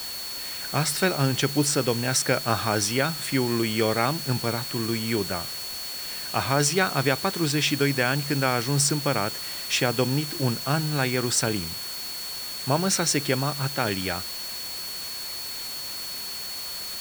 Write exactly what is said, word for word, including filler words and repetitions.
Astfel a început să domnească Ahazia, fiul lui Ioram, împăratul lui Iuda. Ahazia avea patruzeci și doi de ani când a ajuns împărat și a domnit un an la Ierusalim. Mama sa se chema Atalia.